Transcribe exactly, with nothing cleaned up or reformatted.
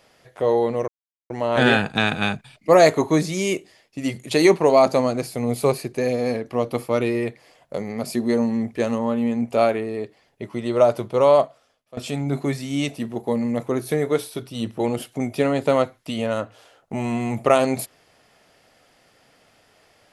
Cacao normali. Eh, eh, eh. Però ecco, così ti dico, cioè io ho provato, ma adesso non so se te hai provato a fare, ehm, a seguire un piano alimentare equilibrato, però facendo così, tipo con una colazione di questo tipo, uno spuntino a metà mattina, un pranzo